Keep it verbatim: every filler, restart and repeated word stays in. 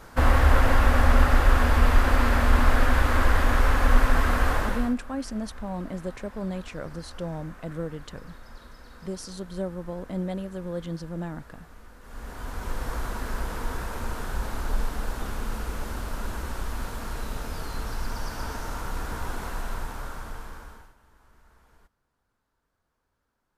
Again, twice in this poem is the triple nature of the storm adverted to. This is observable in many of the religions of America.